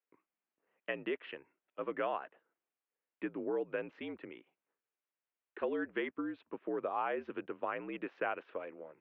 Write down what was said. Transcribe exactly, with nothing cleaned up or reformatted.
and diction of a god did the world then seem to me, colored vapors before the eyes of a divinely dissatisfied one.